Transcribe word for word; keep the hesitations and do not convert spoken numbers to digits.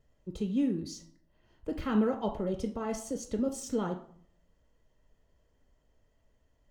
to use. The camera operated by a system of slide